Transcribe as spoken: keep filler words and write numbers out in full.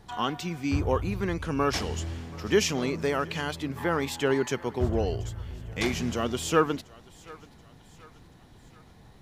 On T V or even in commercials, traditionally they are cast in very stereotypical roles. Asians are the servants,